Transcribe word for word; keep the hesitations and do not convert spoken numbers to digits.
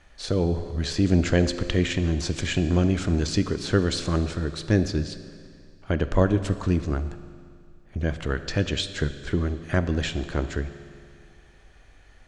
So, receiving transportation and sufficient money from the Secret Service Fund for expenses, I departed for Cleveland, and after a tedious trip through an abolition country,